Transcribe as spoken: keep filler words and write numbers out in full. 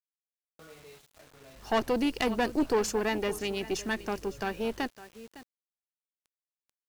Hatodik, egyben utolsó rendezvényét is megtartotta a héten,